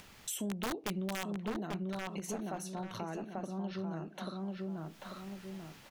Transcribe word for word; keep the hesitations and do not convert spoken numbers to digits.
Son dos est noir brunâtre et sa face ventrale brun jaunâtre.